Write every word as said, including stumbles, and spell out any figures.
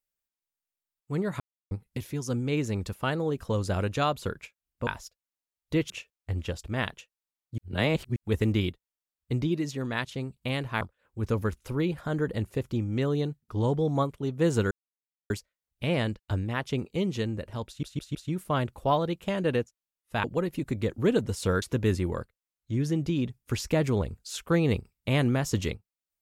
When you're hiring, it feels amazing to finally close out a job search, but fast, ditch, and just match. With Indeed. Indeed is your matching and hiring with over three hundred fifty million global monthly visitors and a matching engine that helps you, you find quality candidates fast. What if you could get rid of the search, the busy work? Use Indeed for scheduling, screening, and messaging.